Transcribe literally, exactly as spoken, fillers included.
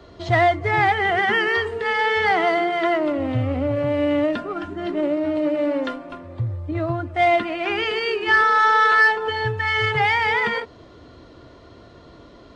शजर से गुजरे यूं तेरी